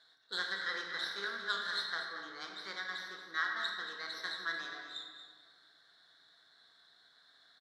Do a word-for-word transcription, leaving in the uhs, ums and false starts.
Les acreditacions dels estatunidencs eren assignades de diverses maneres.